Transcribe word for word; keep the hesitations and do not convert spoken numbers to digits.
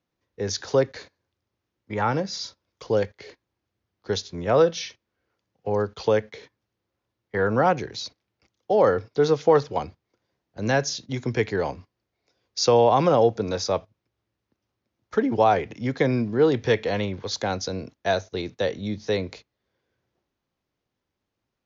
is click Giannis, click Christian Yelich, or click Aaron Rodgers. Or there's a fourth one, and that's you can pick your own. So I'm going to open this up pretty wide. You can really pick any Wisconsin athlete that you think